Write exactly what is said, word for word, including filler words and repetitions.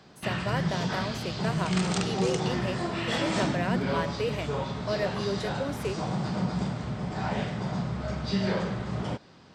संवाददाताओं से कहा कि वे इन्हें पीड़ित अपराध मानते हैं और अभियोजकों से